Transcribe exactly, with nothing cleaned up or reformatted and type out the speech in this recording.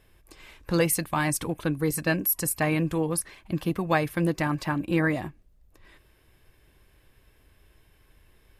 Police advised Auckland residents to stay indoors and keep away from the downtown area.